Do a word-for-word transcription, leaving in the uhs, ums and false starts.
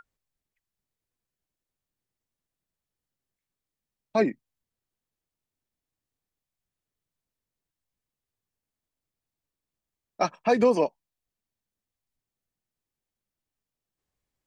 はい。あ、はい、どうぞ。